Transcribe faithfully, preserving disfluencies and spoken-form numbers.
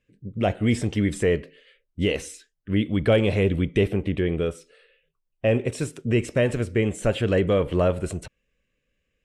like recently we've said, yes, we, we're going ahead. We're definitely doing this. And it's just, The Expanse has been such a labor of love this entire